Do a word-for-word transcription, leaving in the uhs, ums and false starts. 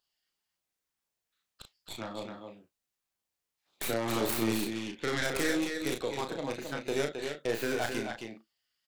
Claro, claro. Claro, sí. Pero mira que el, el cojote, como dijiste anterior, ese aquí, aquí